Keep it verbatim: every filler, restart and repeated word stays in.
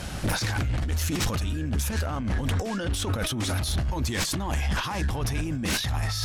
Das kann mit viel Protein, fettarm und ohne Zuckerzusatz. Und jetzt neu, High Protein Milchreis.